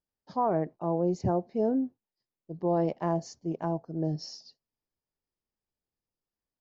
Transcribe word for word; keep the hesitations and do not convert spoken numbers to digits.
heart always help him? The boy asked the alchemist.